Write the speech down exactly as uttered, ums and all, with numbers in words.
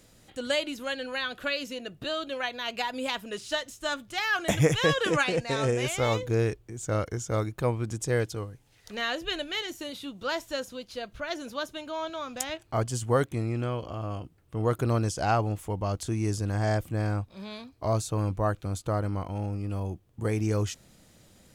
The ladies running around crazy in the building right now got me having to shut stuff down in the building right now, man. It's all good. It's all it's all it comes with the territory. Now, it's been a minute since you blessed us with your presence. What's been going on, babe? I was just working, you know. Um, been working on this album for about two years and a half now. Mm-hmm. Also embarked on starting my own, you know, radio show.